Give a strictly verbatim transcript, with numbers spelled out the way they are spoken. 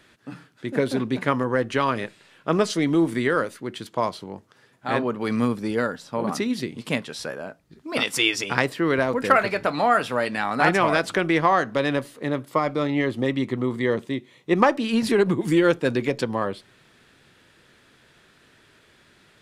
because it'll become a red giant. Unless we move the Earth, which is possible. How and, would we move the Earth? Hold well, on. It's easy. You can't just say that. I mean, it's easy. I threw it out We're there. We're trying to get to Mars right now, and that's I know, hard. That's going to be hard, but in a, in a five billion years, maybe you could move the Earth. It might be easier to move the Earth than to get to Mars.